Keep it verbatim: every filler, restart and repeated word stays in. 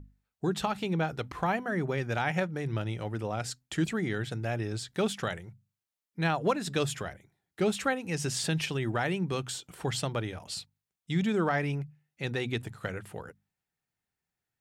We're talking about the primary way that I have made money over the last two or three years, and that is ghostwriting. Now, what is ghostwriting? Ghostwriting is essentially writing books for somebody else. You do the writing, and they get the credit for it.